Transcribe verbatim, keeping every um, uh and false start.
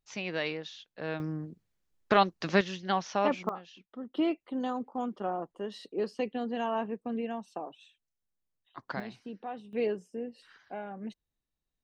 sem ideias. Hum, pronto, vejo os dinossauros, Epá, mas porquê que não contratas? Eu sei que não tem nada a ver com dinossauros, ok. mas tipo, às vezes, ah, mas